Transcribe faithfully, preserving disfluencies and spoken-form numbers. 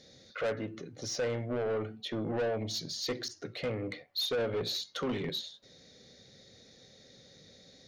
credit the same wall to Rome's sixth king, Servius Tullius.